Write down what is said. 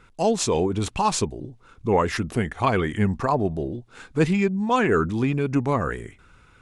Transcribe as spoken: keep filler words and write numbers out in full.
Also, it is possible, though I should think highly improbable, that he admired Lena du Barry.